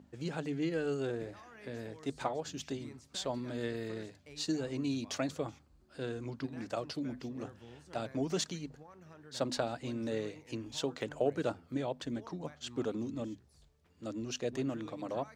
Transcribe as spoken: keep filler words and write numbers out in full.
Vi har leveret øh, det power-system, som øh, sidder inde i transfer-modulet. Der er jo to moduler. Der er et moderskib, som tager en, øh, en såkaldt orbiter med op til Merkur, spytter den ud, når den, når den nu skal det, når den kommer derop.